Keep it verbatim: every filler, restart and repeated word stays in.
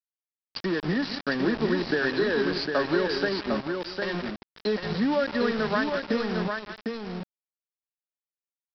See, at New Spring, we believe there is a real Satan. A real Satan. If you are doing the right thing,